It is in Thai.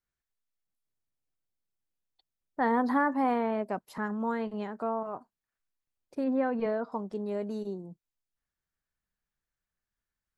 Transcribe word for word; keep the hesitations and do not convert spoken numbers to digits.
แต่ถ้าแพกับช้างม้อยอย่างเงี้ยก็ที่เที่ยวเยอะของกินเยอะดี